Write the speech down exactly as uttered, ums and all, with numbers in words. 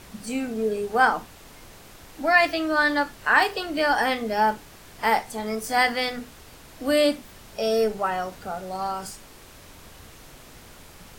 do really well. Where I think they'll end up, I think they'll end up at ten and seven with a wild card loss.